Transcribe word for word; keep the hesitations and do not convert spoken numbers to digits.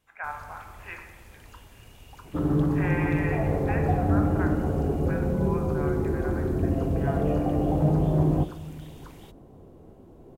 Scarpa, sì. E invece un'altra bella cosa che veramente mi piace